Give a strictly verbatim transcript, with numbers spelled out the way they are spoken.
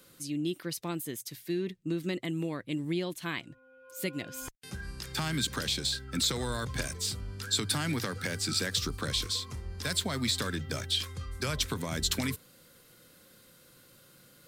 Unique responses to food, movement, and more in real time. Signos. Time is precious, and so are our pets. So time with our pets is extra precious. That's why we started Dutch. Dutch provides twenty